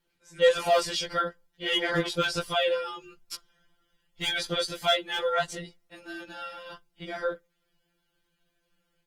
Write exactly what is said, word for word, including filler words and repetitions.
There's a lost occur. Yeah, you remember he was supposed to fight, um, he was supposed to fight Navarrete, and then, uh, he got hurt.